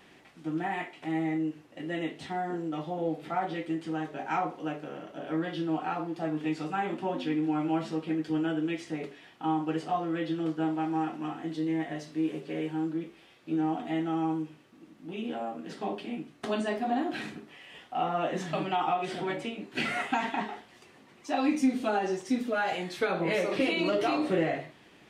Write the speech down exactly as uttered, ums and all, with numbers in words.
the Mac, and and then it turned the whole project into like a album, like a, a original album type of thing. So it's not even poetry anymore. It more so came into another mixtape. Um, but it's all originals done by my my engineer S B, aka Hungry. You know, and um, we um, it's called King. When's that coming out? uh, it's coming out August fourteenth. Charlie Two Flies is Two Fly in Trouble. Yeah, so King, look King, out for that.